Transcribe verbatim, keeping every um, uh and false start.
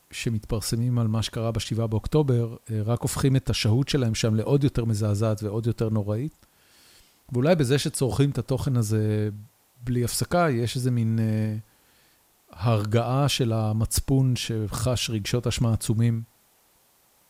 שמתפרסמים על מה שקרה בשבעה באוקטובר, רק הופכים את השהות שלהם שם לעוד יותר מזעזעת ועוד יותר נוראית. ואולי בזה שצורכים את התוכן הזה בלי הפסקה, יש איזה מין אה, הרגעה של המצפון שחש רגשות אשמה עצומים